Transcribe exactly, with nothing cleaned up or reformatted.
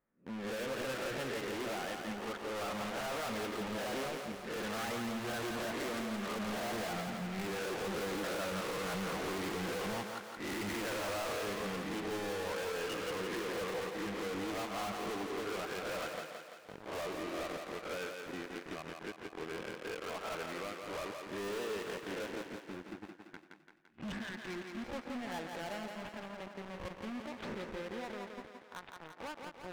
Debemos tener presente que I V A es un impuesto armonizado a nivel comunitario, pero no hay ninguna limitación comunitaria ni desde el punto de vista del ordenamiento jurídico interno y implica gravar con el tipo sobre el cuatro por ciento del I V A más productos de la gente de la casa. La respuesta es sí, efectivamente se puede rebajar el I V A actual que explica que el tipo general que ahora nos está en un veintiuno por ciento se podría reducir hasta el cuatro por ciento.